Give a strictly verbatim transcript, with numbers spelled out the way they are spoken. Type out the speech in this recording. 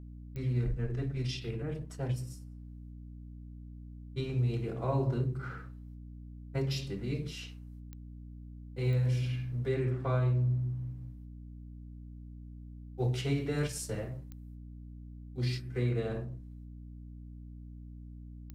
bir yerlerde bir şeyler ters. E-maili aldık. Patch dedik. Eğer verify OK derse bu şifreyle